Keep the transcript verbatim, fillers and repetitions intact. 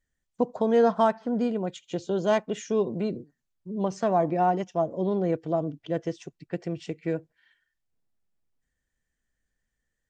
Çok konuya da hakim değilim açıkçası. Özellikle şu bir masa var, bir alet var. Onunla yapılan bir pilates çok dikkatimi çekiyor.